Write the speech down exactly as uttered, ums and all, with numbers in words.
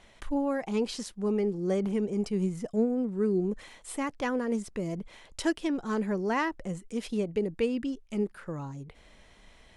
Poor, anxious woman led him into his own room, sat down on his bed, took him on her lap as if he had been a baby, and cried.